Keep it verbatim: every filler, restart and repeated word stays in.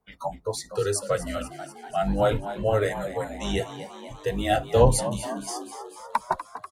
El compositor español Manuel Moreno Buendía tenía dos hijos.